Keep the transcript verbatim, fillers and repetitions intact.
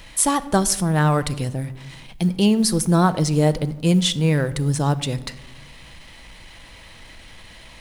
Sat thus for an hour together, and Eames was not as yet an inch nearer to his object.